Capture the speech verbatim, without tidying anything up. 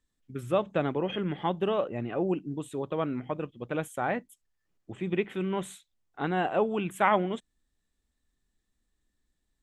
بالظبط، انا بروح المحاضره يعني اول، بص هو طبعا المحاضره بتبقى ثلاث ساعات، وفي بريك في النص. انا اول ساعه ونص